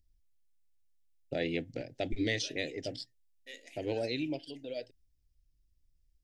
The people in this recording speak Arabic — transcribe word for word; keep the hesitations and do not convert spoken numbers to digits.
طيب طب ماشي، يعني طب طب هو ايه المطلوب دلوقتي؟